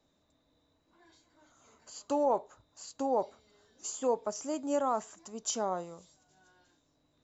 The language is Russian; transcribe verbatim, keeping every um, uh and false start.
стоп стоп все последний раз отвечаю